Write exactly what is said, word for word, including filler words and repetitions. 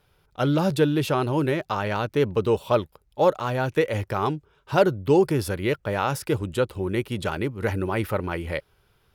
اللہ جل شانہٗ نے آیاتِ بدء و خلق اور آیاتِ احکام ہر دو کے ذریعے قیاس کے حجت ہونے کی جانب رہنمائی فرمائی ہے۔